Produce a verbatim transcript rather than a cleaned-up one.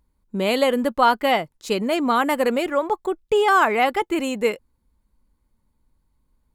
மேல இருந்து பாக்க சென்னை மாநகரமே ரொம்ப குட்டியா அழகா தெரியுது.